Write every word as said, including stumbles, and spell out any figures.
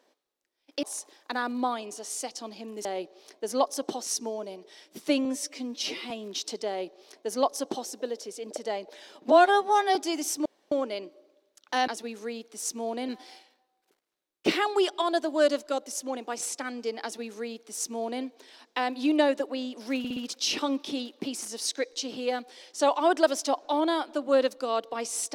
It's, and our minds are set on him this day. There's lots of poss this morning. Things can change today. There's lots of possibilities in today. What I want to do this morning, um, as we read this morning, can we honour the word of God this morning by standing as we read this morning? Um, you know that we read chunky pieces of scripture here. So I would love us to honour the word of God by standing.